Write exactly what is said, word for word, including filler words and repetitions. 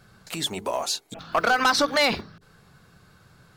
Excuse me, boss. Orderan masuk nih.